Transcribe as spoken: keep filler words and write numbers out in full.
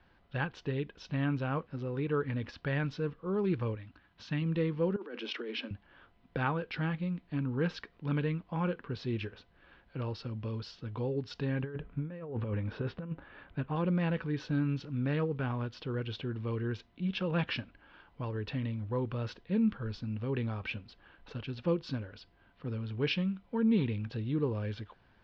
That state stands out as a leader in expansive early voting, same-day voter registration, ballot tracking, and risk-limiting audit procedures. It also boasts a gold standard mail voting system that automatically sends mail ballots to registered voters each election, while retaining robust in-person voting options, such as vote centers, for those wishing or needing to utilize